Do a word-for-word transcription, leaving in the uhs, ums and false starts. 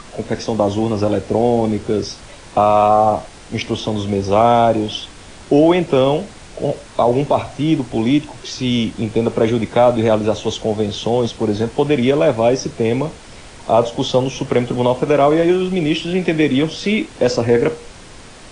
confecção das urnas eletrônicas, a instrução dos mesários, ou então algum partido político que se entenda prejudicado em realizar suas convenções, por exemplo, poderia levar esse tema à discussão no Supremo Tribunal Federal, e aí os ministros entenderiam se essa regra